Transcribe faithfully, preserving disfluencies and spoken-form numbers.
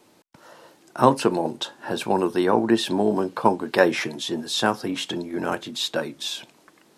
Altamont has one of the oldest Mormon congregations in the southeastern United States.